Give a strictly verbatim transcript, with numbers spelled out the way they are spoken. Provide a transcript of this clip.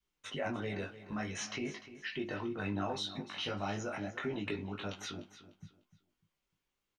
Die Anrede „Majestät“ steht darüber hinaus üblicherweise einer Königinmutter zu.